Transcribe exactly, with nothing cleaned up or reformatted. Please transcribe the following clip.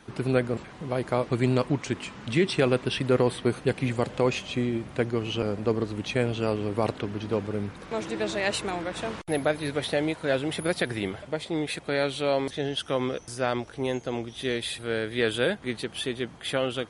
Bajka powinna uczyć dzieci, ale też i dorosłych jakichś wartości, tego, że dobro zwycięża, że warto być dobrym. Możliwe, że Jaś Małgosia. Najbardziej z baśniami kojarzą mi się bracia Grimm. Baśnie mi się kojarzą z księżniczką zamkniętą gdzieś w wieży, gdzie przyjedzie książę,